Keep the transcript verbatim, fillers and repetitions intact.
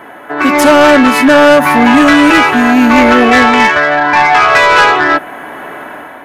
The time is now for you to heal.